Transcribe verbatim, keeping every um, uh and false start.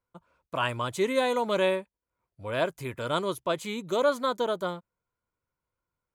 प्रायमाचेरय आयलो मरे, म्हळ्यार थेटरांत वचपाची गरज ना तर आतां.